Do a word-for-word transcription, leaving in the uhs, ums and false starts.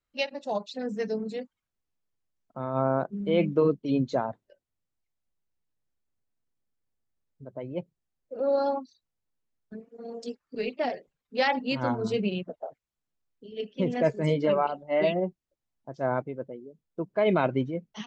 ठीक है, कुछ ऑप्शंस दे दो मुझे। आ, एक दो तीन चार, बताइए। इक्वेटर। यार ये तो मुझे हाँ, भी नहीं पता, लेकिन मैं इसका सही सोचती हूँ जवाब है। इक्वेटर। अच्छा, आप ही बताइए, तुक्का ही मार दीजिए।